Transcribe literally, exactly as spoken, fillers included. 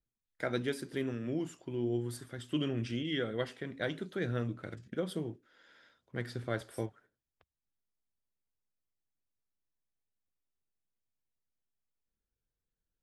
Cada dia você treina um músculo ou você faz tudo num dia? Eu acho que é aí que eu tô errando, cara. Me dá o seu. Como é que você faz, por favor?